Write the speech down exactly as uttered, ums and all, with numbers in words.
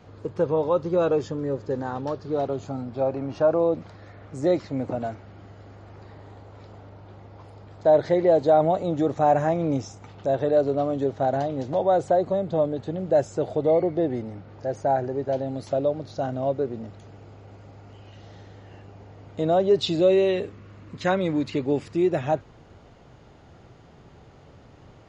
اتفاقاتی که برایشون میفته، نعماتی که برایشون جاری میشه رو ذکر میکنن. در خیلی از جمع‌ها اینجور فرهنگ نیست، در خیلی از آدم‌ها اینجور فرهنگ نیست. ما باید سعی کنیم تا میتونیم دست خدا رو ببینیم، دست اهل بیت علیهم السلام رو تو صحنه‌ها ببینیم. اینا یه چیزای کمی بود که گفتید. حتی